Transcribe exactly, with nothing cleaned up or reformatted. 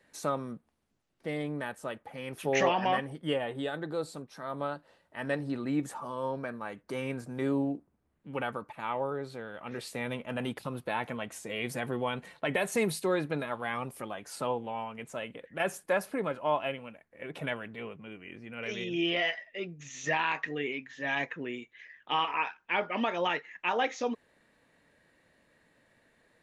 some thing that's like painful, and then Trauma. he, yeah, he undergoes some trauma, and then he leaves home and like gains new whatever powers or understanding, and then he comes back and like saves everyone. Like that same story's been around for like so long. It's like that's that's pretty much all anyone can ever do with movies. You know what I mean? Yeah, exactly, exactly. Uh, I, I I'm not gonna lie. I like some